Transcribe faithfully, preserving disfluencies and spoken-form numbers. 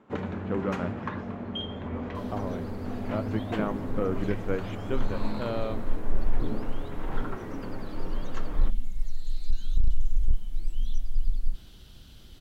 Čau, Dané. Ahoj. A řekni nám, kde jsi. Dobře. Uh...